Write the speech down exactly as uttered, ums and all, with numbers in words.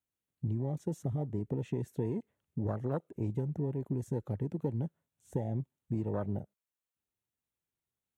නිවාස සහ දේපළ ශේත්‍රයේ වරලත් ඒජන්තුවරයෙකු ලෙස කටයුතු කරන සෑම් වීරවර්ණ.